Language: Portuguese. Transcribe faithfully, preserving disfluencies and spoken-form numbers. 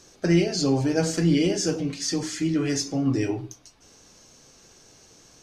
Preso ao ver a frieza com que seu filho respondeu